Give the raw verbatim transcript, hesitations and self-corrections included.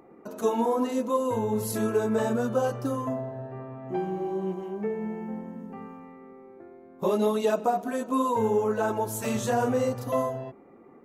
Comme on est beau sur le même bateau. Mmh. Oh non, y a pas plus beau, l'amour c'est jamais trop.